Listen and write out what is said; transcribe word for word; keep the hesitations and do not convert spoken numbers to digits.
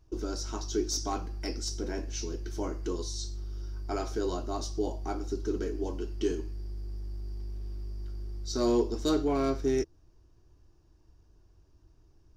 the verse has to expand exponentially before it does, and I feel like that's what Amethyst going to make Wanda do. So the third one I have here